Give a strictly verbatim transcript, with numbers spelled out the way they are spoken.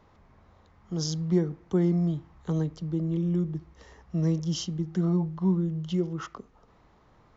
сбер пойми она тебя не любит найди себе другую девушку